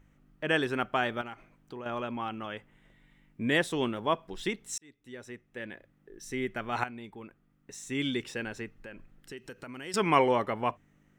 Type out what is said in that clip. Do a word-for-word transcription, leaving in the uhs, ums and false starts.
edellisenä päivänä tulee olemaan noi Nesun vappusitsit ja sitten siitä vähän niin kuin silliksenä sitten, sitten tämmönen isomman luokan vappu.